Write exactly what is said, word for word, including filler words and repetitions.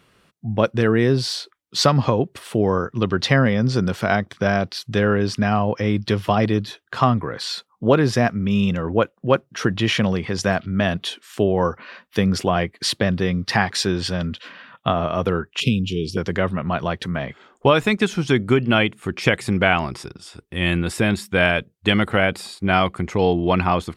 But there is some hope for libertarians in the fact that there is now a divided Congress. What does that mean, or what, what traditionally has that meant for things like spending, taxes, and uh, other changes that the government might like to make? Well, I think this was a good night for checks and balances in the sense that Democrats now control one house of